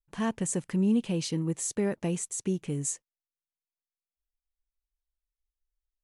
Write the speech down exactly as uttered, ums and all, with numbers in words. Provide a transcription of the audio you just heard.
Purpose of communication with spirit-based speakers.